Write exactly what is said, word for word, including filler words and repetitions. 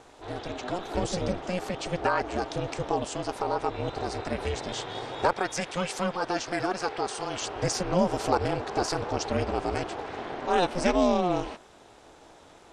dentro de campo, conseguindo ter efetividade, aquilo que o Paulo Souza falava muito nas entrevistas. Dá para dizer que hoje foi uma das melhores atuações desse novo Flamengo que está sendo construído novamente? Olha, fizemos